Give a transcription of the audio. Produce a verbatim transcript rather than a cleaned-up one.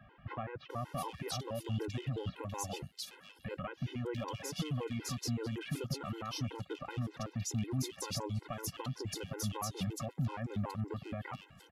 Freiheitsstrafe auf die Anordnung der Sicherungsverwahrung. Der dreißigjährige aus Hessen soll die fünfzehnjährige Schülerin am Nachmittag des einundzwanzigsten Juni zweitausendzweiundzwanzig mit einem Wagen in Oppenheim in Baden-Württemberg ab.